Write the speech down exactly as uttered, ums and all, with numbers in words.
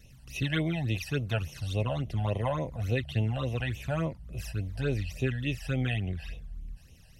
Tilawin deg taddart ẓrant merra dakken Ḍrifa tedda deg tallit tamaynut.